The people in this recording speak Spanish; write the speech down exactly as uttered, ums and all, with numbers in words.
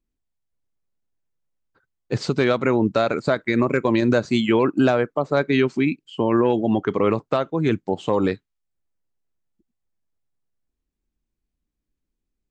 Eso te iba a preguntar, o sea, ¿qué nos recomienda así? Yo la vez pasada que yo fui, solo como que probé los tacos y el pozole.